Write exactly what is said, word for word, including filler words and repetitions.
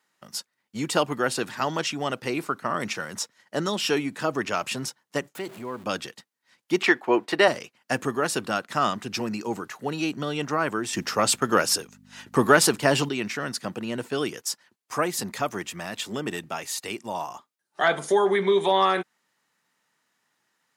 You tell Progressive how much you want to pay for car insurance, and they'll show you coverage options that fit your budget. Get your quote today at Progressive dot com to join the over twenty-eight million drivers who trust Progressive. Progressive Casualty Insurance Company and Affiliates. Price and coverage match limited by state law. All right, before we move on,